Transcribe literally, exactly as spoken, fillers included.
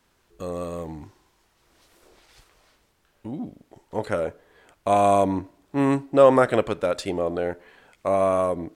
Um. Ooh. Okay. Um. Mm, no, I'm not going to put that team on there. Um.